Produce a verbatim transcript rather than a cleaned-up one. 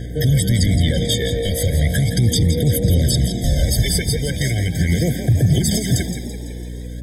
Каждый день ярче. Оформи карту Тинькофф Платинум. А список заблокированных номеров вы сможете...